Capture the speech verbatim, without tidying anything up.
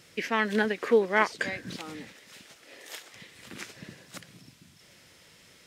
You found another cool rock. Scrapes on it.